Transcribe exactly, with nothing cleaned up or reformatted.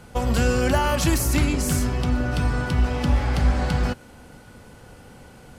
De la justice.